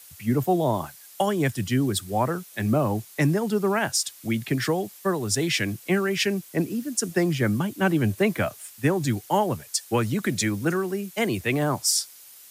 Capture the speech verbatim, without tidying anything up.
beautiful lawn. All you have to do is water and mow, and they'll do the rest. Weed control, fertilization, aeration, and even some things you might not even think of. They'll do all of it, while you could do literally anything else.